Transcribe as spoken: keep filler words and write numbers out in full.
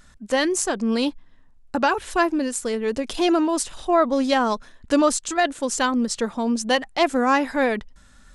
Then suddenly, about five minutes later, there came a most horrible yell, the most dreadful sound, Mister Holmes, that ever I heard.